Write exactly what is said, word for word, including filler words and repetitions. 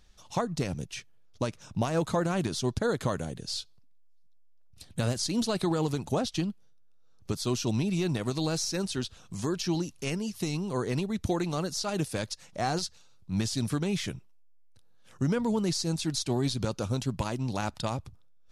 heart damage, like myocarditis or pericarditis? Now, that seems like a relevant question, but social media nevertheless censors virtually anything or any reporting on its side effects as misinformation. Remember when they censored stories about the Hunter Biden laptop?